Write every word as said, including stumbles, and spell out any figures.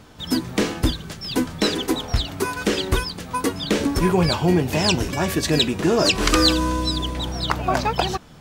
You're going to Home and Family. Life is going to be good.